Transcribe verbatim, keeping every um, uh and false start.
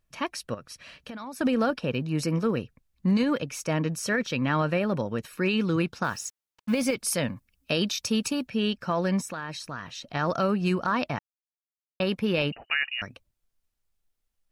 Textbooks can also be located using Louis. New extended searching now available with free Louis Plus. Visit soon. H T T P colon slash slash L O U I S A P A dot org.